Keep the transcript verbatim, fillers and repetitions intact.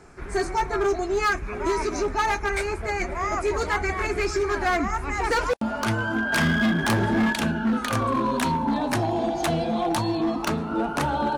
Să scoatem România din subjugarea care este ținută de treizeci și unu de ani. Să fie...